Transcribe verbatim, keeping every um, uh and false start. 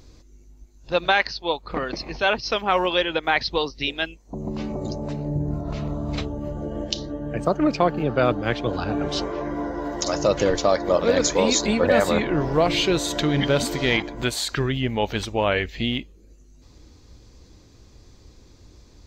The Maxwell curse, is that somehow related to Maxwell's demon? I thought they were talking about Maxwell Adams. I thought they were talking about well, Maxwell's he, Even as he rushes to investigate the scream of his wife, he...